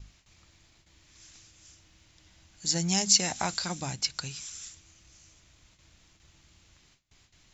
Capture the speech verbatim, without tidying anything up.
занятия акробатикой